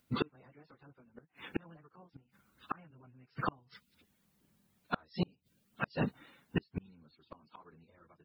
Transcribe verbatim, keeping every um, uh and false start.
include my address or telephone number, but no one ever calls me. I am the one who makes the calls. I see, I said. This meaningless response hovered in the air above the